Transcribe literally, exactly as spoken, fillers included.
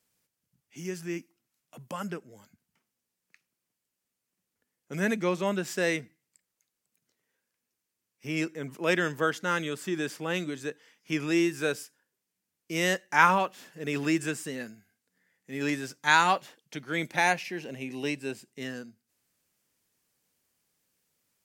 He is the abundant one. And then it goes on to say, he and later in verse nine, you'll see this language that he leads us in, out and he leads us in. And he leads us out to green pastures and he leads us in.